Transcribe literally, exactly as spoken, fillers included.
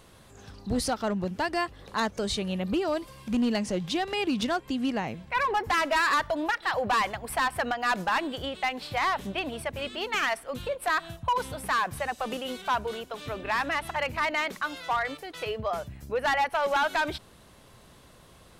Busa karong buntaga, ato siyang inabiyon, dinilang sa G M A Regional T V Live. Karong buntaga, atong makauban ng usa sa mga banggiitang chef dinhi sa Pilipinas ug kinsa host usab sa nagpabiling paboritong programa sa kadaghanan ang Farm to Table. Busa, let's all welcome